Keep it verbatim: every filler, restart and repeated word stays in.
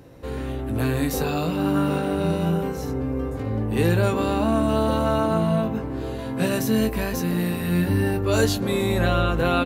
नैस आवाज ये रबाब ऐसे कैसे पश्मीना